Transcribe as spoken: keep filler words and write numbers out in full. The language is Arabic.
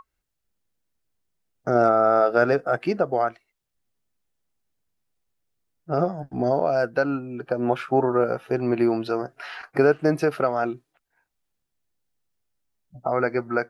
آه غالب اكيد ابو علي. اه ما هو ده اللي كان مشهور فيلم اليوم زمان. كده اتنين صفر يا معلم. احاول اجيب لك